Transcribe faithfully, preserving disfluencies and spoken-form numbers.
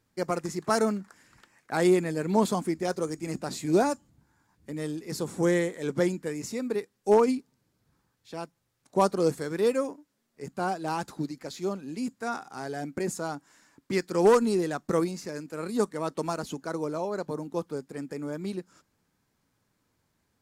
que participaron ahí en el hermoso anfiteatro que tiene esta ciudad. En el, eso fue el veinte de diciembre. Hoy, ya cuatro de febrero, está la adjudicación lista a la empresa Pietroboni de la provincia de Entre Ríos, que va a tomar a su cargo la obra por un costo de treinta y nueve mil